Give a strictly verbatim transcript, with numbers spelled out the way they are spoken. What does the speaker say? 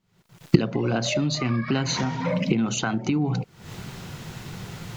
La población se emplaza en los antiguos